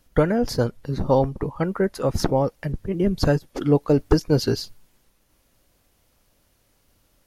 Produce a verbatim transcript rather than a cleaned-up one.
Donelson is home to hundreds of small and medium-sized local businesses.